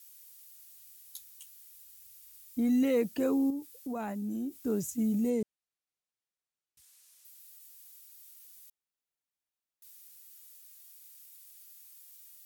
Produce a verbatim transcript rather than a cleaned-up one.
Ilé kéwú wà ní tòsí ilé mi.